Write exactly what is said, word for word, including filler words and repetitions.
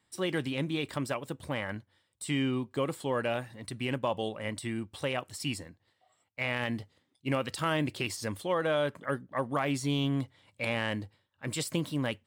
Later, the N B A comes out with a plan to go to Florida and to be in a bubble and to play out the season. And, you know, at the time, the cases in Florida are, are rising. And I'm just thinking, like,